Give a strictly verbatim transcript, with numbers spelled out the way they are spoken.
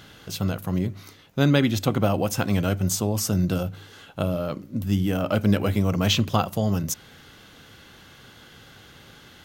Let's learn that from you. And then maybe just talk about what's happening in open source and uh, uh, the uh, Open Networking Automation Platform and